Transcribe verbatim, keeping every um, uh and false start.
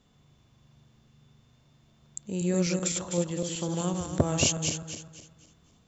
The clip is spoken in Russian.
ежик сходит с ума в башне